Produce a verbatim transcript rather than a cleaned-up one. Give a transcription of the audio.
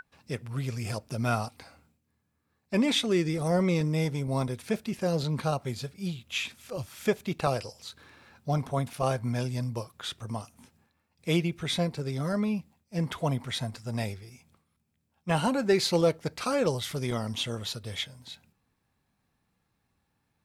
It really helped them out. Initially, the Army and Navy wanted fifty thousand copies of each of fifty titles, one point five million books per month, eighty percent to the Army and twenty percent to the Navy. Now, how did they select the titles for the Armed Service editions?